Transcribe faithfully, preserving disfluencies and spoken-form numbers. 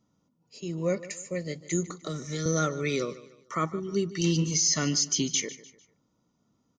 He worked for the Duke of Villarreal, probably being his son's teacher.